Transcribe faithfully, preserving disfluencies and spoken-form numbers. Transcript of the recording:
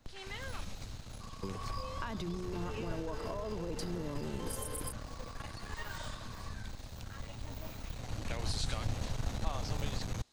Came out. I do not want to walk all the way to New Orleans. That was a skunk. Oh, somebody's